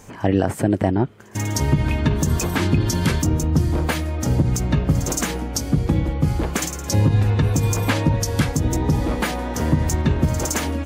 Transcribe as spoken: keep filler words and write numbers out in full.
හරි ලස්සන තැනක්.